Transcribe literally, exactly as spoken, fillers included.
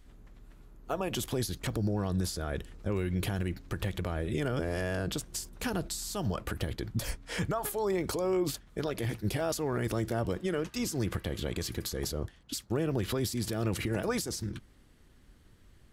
I might just place a couple more on this side. That way we can kind of be protected by, you know, eh, just kind of somewhat protected. Not fully enclosed in like a heckin' castle or anything like that, but, you know, decently protected, I guess you could say so. Just randomly place these down over here. At least it's